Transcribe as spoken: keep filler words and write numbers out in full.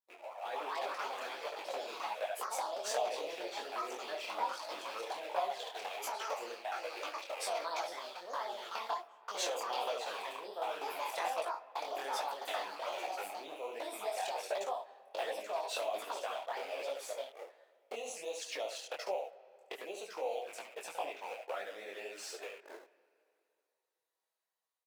Is this just a troll? If it is a troll, it's a, it's a funny troll, right? I mean, it is... It,